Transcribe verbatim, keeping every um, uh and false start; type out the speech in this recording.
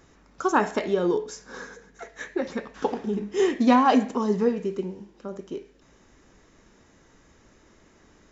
cause I have fat ear lobes then I cannot poke in ya it's !wah! it's very irritating cannot take it